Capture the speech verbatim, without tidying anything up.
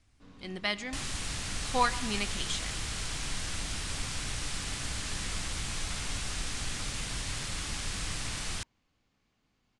In the bedroom, poor communication.